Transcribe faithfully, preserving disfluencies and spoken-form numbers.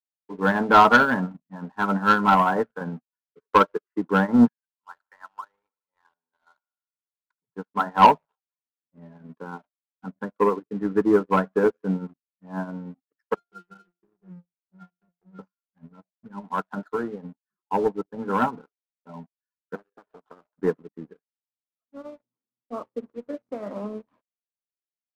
granddaughter and, and having her in my life and the spark that she brings, my family, and uh, just my health. And uh, I'm thankful that we can do videos like this and and express and, and you know, our country and all of the things around us. So very thankful for us to be able to do this. Well, thank you for sharing.